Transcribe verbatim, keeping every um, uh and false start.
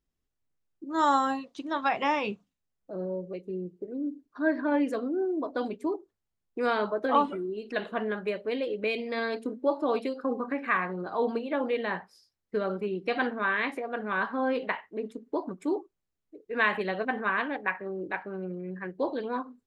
Đúng rồi, chính là vậy đây. Ờ, vậy thì cũng hơi hơi giống bọn tôi một chút. Nhưng mà bọn tôi thì Ơ. chỉ làm thuần làm việc với lại bên, ơ, Trung Quốc thôi chứ không có khách hàng Âu Mỹ đâu, nên là thường thì cái văn hóa ấy sẽ văn hóa hơi đặc bên Trung Quốc một chút. Nhưng mà thì là cái văn hóa là đặc đặc Hàn Quốc rồi, đúng không?